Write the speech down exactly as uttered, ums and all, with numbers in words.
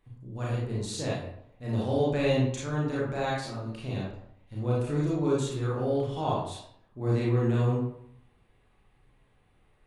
what had been said, and the whole band turned their backs on the camp and went through the woods to their old haunts, where they were known